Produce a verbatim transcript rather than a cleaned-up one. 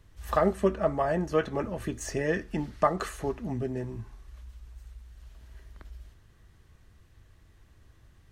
Frankfurt am Main sollte man offiziell in Bankfurt umbenennen.